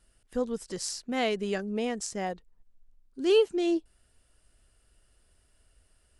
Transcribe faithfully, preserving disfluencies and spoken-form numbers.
Filled with dismay, the young man said, "Leave me."